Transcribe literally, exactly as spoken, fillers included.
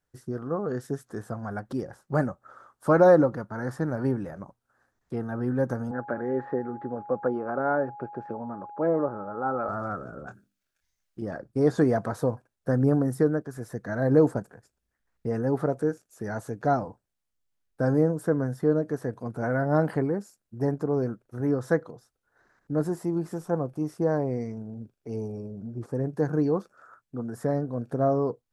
decirlo, es este San Malaquías. Bueno, fuera de lo que aparece en la Biblia, ¿no? Que en la Biblia también aparece el último papa llegará, después que se unan los pueblos, la, la, la, la, la, la, la. Ya, que eso ya pasó. También menciona que se secará el Éufrates, y el Éufrates se ha secado. También se menciona que se encontrarán ángeles dentro del río secos. No sé si viste esa noticia en, en diferentes ríos donde se han encontrado